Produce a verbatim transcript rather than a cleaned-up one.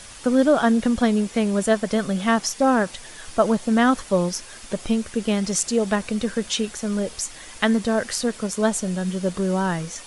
The little uncomplaining thing was evidently half-starved, but with the mouthfuls, the pink began to steal back into her cheeks and lips, and the dark circles lessened under the blue eyes.